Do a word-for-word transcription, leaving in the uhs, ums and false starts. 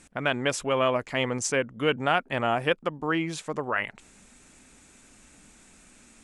And then Miss Willella came and said good night, and I hit the breeze for the ranch.